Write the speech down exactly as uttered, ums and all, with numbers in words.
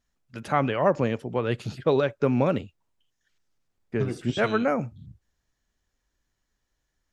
the time they are playing football, they can collect the money. Because you never know.